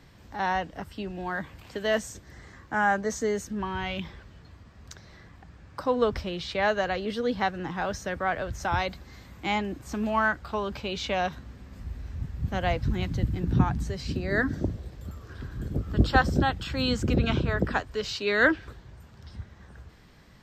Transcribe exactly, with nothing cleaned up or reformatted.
add a few more to this. Uh, this is my colocasia that I usually have in the house that I brought outside, and some more colocasia that I planted in pots this year. The chestnut tree is getting a haircut this year.